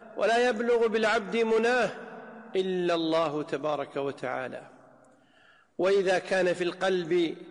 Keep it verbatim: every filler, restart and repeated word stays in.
ولا يبلغ بالعبد مناه إلا الله تبارك وتعالى. وإذا كان في القلب